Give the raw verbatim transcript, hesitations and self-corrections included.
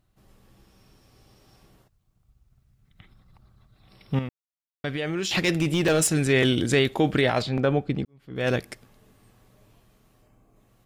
مم. ما بيعملوش حاجات جديدة مثلا زي ال- زي كوبري عشان ده ممكن يكون في بالك.